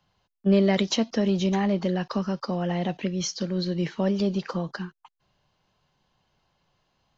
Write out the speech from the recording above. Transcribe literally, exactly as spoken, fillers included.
Nella ricetta originale della Coca-Cola era previsto l'uso di foglie di coca.